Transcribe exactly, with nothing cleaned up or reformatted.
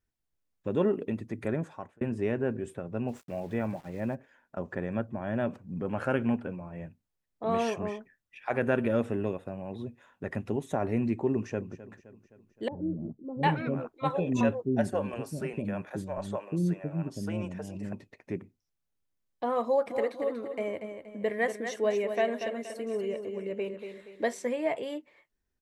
فدول أنتِ بتتكلمي في حرفين زيادة بيستخدموا في مواضيع معيّنة أو كلمات معيّنة بمخارج نطق معيّنة، اه مش مش اه مش حاجة دارجة أوي في اللغة، فاهمة قصدي؟ لكن تبُصّي على الهندي كله مشبِّك. لا م- ما هو لأ ما م هو ما هو ممكن ما هو مشبِّك أسوأ من الصيني كمان، باحس إنه أسوأ من الصيني، يعني الصيني تحسّي إن أنتِ فأنتِ بتكتبي. اه هو كتابتهم آه بالرسم شوية فعلا شبه الصيني واليا- والياباني. بس هي ايه